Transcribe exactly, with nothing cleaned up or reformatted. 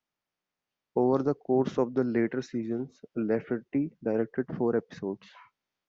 Over the course of the later seasons, Lafferty directed four episodes.